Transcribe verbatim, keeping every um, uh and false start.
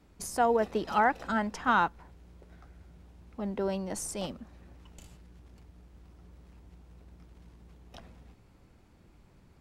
sew with the arc on top when doing this seam.